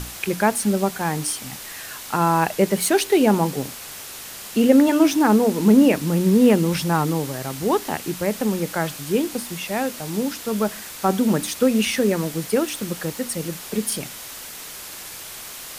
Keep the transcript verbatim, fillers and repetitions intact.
откликаться на вакансии. А это всё, что я могу? Или мне нужна нов мне мне нужна новая работа, и поэтому я каждый день посвящаю тому, чтобы подумать, что ещё я могу сделать, чтобы к этой цели прийти.